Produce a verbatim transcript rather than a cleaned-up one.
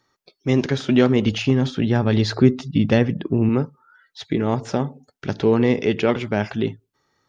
Mentre studiò medicina studiava gli scritti di David Hume, Spinoza, Platone e George Berkeley.